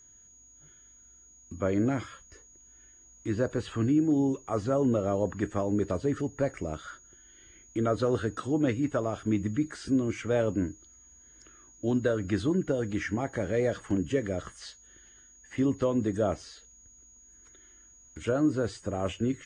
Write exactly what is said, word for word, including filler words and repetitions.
Bei Nacht ist etwas von Himmel a Selner herabgefallen mit a so viel Päcklach, in a solche krumme Hitterlach mit Wichsen und Schwerden, und der gesunder Geschmack a Reach von Jägerts füllt an die Gass. Žense Straschnik